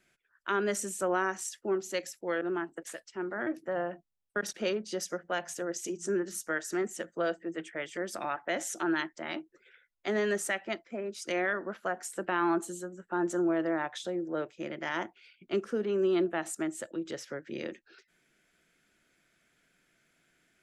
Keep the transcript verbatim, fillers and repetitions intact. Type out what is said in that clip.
Um, this is the last Form six for the month of September. The first page just reflects the receipts and the disbursements that flow through the treasurer's office on that day. And then the second page there reflects the balances of the funds and where they're actually located at, including the investments that we just reviewed.